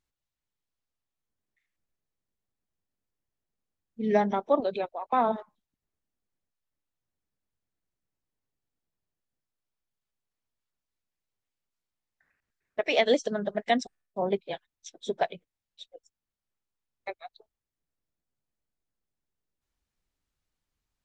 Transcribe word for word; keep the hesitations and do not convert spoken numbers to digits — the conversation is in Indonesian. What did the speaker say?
Giliran rapor nggak diapa-apa. Tapi at least teman-teman kan solid ya. Suka deh.